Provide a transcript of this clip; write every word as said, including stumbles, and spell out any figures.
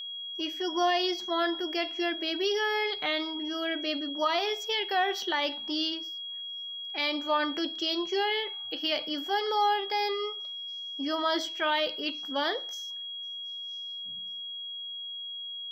If you guys want to get your baby girl and your baby boy's haircuts like these and want to change your hair even more, then you must try it once.